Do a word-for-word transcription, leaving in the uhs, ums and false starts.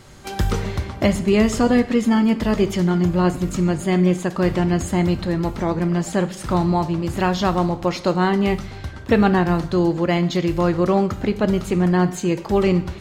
S B S odaje priznanje tradicionalnim vlasnicima zemlje sa koje danas emitujemo program na srpskom. Ovim izražavamo poštovanje prema narodu Vurenđeri Vojvurung, pripadnicima nacije Kulin